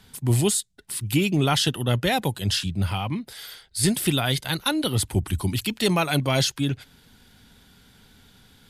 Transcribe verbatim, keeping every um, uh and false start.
bewusst gegen Laschet oder Baerbock entschieden haben, sind vielleicht ein anderes Publikum. Ich gebe dir mal ein Beispiel.